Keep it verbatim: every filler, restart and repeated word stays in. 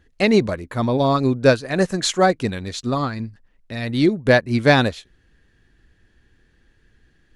Anybody come along who does anything striking in this line, and you bet he vanishes.